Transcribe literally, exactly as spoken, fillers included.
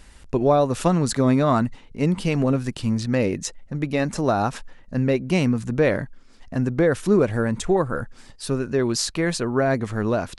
But while the fun was going on, in came one of the king's maids, and began to laugh and make game of the bear. And the bear flew at her and tore her, so that there was scarce a rag of her left.